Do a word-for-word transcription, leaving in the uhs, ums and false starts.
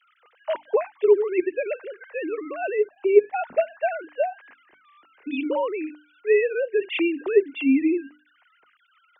quattro unità delle normali in abbastanza. Timoni per cinque giri.